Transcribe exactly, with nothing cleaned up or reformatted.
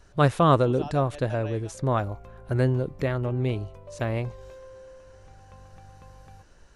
My father looked after her with a smile, and then looked down on me, saying,